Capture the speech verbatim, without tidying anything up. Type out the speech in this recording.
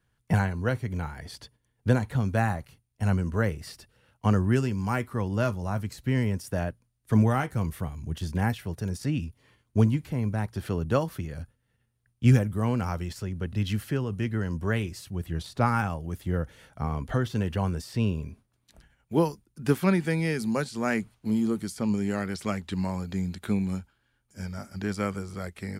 and I am recognized. Then I come back and I'm embraced. On a really micro level, I've experienced that from where I come from, which is Nashville, Tennessee. When you came back to Philadelphia, you had grown, obviously, but did you feel a bigger embrace with your style, with your um, personage on the scene? Well, the funny thing is, much like when you look at some of the artists like Jamaaladeen Tacuma, and uh, there's others I can't